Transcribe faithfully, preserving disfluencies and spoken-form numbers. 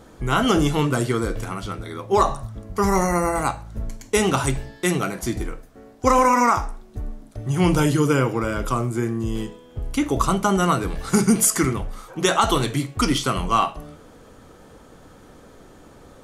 何の日本代表だよって話なんだけど、ほらほらほらほらほら円が入っ円がねついてる。ほらほらほらほら日本代表だよこれ完全に。結構簡単だなでも作るので。あとねびっくりしたのが